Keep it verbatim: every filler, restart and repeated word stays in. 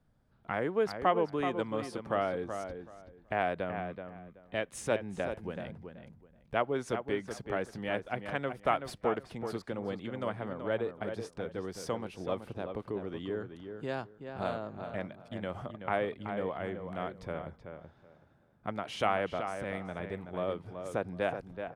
I was I probably, was probably the most the surprised, most surprised at um, at, um, at sudden at death sudden winning. Death winning. That was that a big was a surprise big to me. I, I kind of I thought kind of Sport of Kings was going to win, even though I haven't read it. I just uh, there was so much love for that book over the year. Yeah, yeah. Um, um, and you know, I you know I'm not uh, I'm not shy about saying that I didn't love sudden death.